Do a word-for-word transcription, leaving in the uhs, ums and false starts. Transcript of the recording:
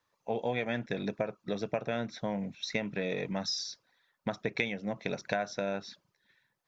O- obviamente, el depart- los departamentos son siempre más, más pequeños, ¿no? Que las casas.